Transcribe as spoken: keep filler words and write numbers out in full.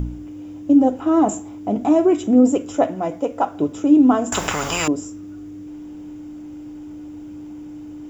In the past, an average music track might take up to three months to produce.